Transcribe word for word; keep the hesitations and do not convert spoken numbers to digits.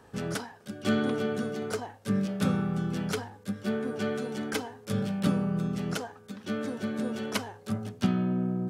clap, boom, boom, clap, boom, clap, boom, boom, clap, boom, clap, boom, boom, clap.